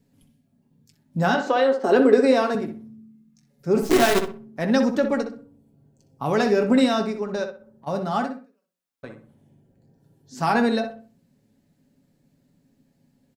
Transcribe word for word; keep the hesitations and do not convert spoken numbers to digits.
ഞാൻ സ്വയം സ്ഥലം വിടുകയാണെങ്കിൽ തീർച്ചയായും എന്നെ കുറ്റപ്പെടുത്തും. അവളെ ഗർഭിണിയാക്കിക്കൊണ്ട് അവൻ നാട് പറയും. സാരമില്ല,